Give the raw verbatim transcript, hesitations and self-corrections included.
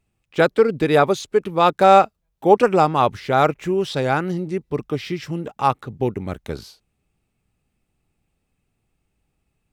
چتر دٔریاوس پٮ۪ٹھ واقع کوٹرلام آبشار چھُ سیاحن ہٕنٛدِ پُرکٔشش ہُنٛد اکھ بوٚڑ مرکز۔